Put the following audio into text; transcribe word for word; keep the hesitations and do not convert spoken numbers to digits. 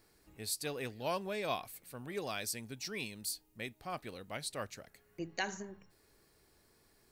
is still a long way off from realizing the dreams made popular by Star Trek. It doesn't